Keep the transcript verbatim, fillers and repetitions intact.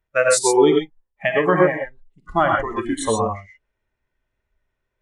Then slowly, hand over hand, he climbed toward the fuselage.